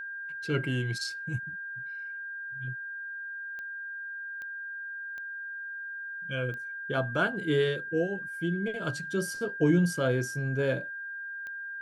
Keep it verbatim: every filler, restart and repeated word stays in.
Çok iyiymiş. Evet. Ya ben e, o filmi açıkçası oyun sayesinde